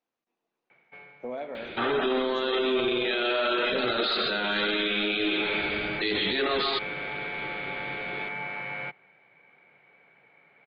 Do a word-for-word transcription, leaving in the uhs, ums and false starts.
However,